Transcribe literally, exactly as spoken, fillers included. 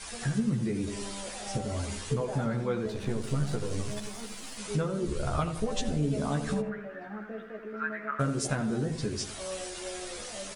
"No, indeed," said I, not knowing whether to feel flattered or not. "No, unfortunately, I can't understand the letters."